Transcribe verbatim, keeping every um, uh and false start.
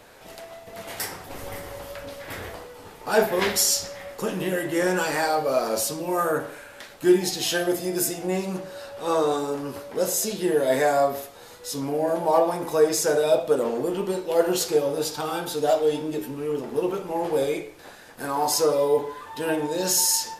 Hi folks, Clinton here again. I have uh, some more goodies to share with you this evening. Um, let's see here. I have some more modeling clay set up, but on a little bit larger scale this time, so that way you can get familiar with a little bit more weight. And also, during this